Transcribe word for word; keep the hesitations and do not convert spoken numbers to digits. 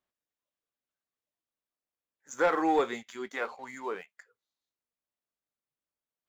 Здоровенький, у тебя хуевенько.